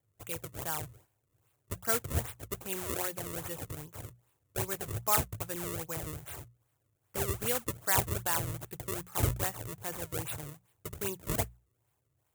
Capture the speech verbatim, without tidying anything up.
escape itself. The protests became more than resistance. They were the spark of a new awareness. They revealed the fragile balance between progress and preservation, between